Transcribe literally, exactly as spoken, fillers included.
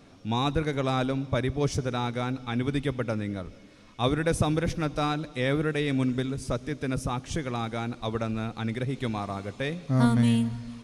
മാതൃകകളാലും പരിപോഷിതരാകാൻ അനുവദിക്കപ്പെട്ട നിങ്ങൾ അവരുടെ സംരക്ഷണത്താൽ ഏവരുടെയും മുൻപിൽ സത്യത്തിന് സാക്ഷികളാകാൻ അവിടുന്ന് അനുഗ്രഹിക്കുമാറാകട്ടെ. ആമേൻ.